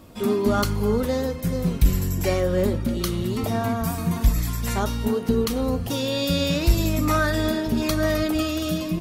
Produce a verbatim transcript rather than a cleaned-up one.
Dua කුලක දැවකිලා සපුදුනුකේ මල් ගෙවනේ